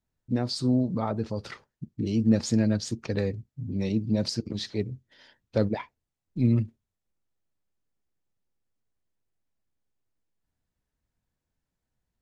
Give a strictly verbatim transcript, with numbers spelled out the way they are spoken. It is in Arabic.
نفسه بعد فترة، نعيد نفسنا نفس الكلام، نعيد نفس المشكلة. طب لح مم.